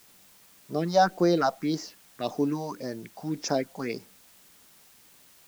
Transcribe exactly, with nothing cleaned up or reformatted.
Nonya Kueh Lapis Bahulu and Ku Chai Kueh